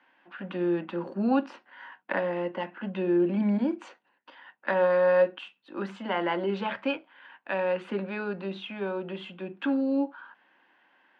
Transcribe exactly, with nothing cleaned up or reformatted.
plus de de route, heu, tu as plus de limites, heu, tu aussi la la légèreté, heu, s'élever au-dessus, heu, au-dessus de tout.